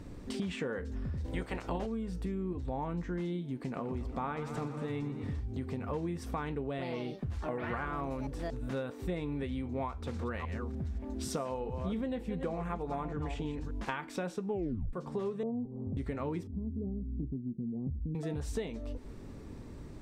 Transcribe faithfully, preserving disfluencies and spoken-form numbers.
t-shirt. You can always do laundry, you can always buy something, you can always find a way around the thing that you want to bring. So even if you don't have a laundry machine accessible for clothing, you can always put things in a sink.